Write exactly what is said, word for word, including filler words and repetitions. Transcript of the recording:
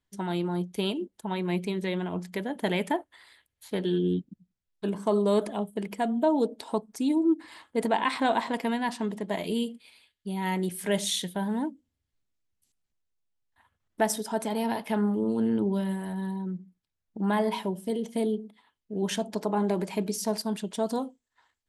طميميتين طميميتين زي ما انا قلت كده، ثلاثة في ال... في الخلاط او في الكبة وتحطيهم، بتبقى احلى واحلى كمان عشان بتبقى ايه يعني فريش، فاهمة؟ بس وتحطي عليها بقى كمون و... وملح وفلفل وشطة طبعا لو بتحبي الصلصة مشطشطة،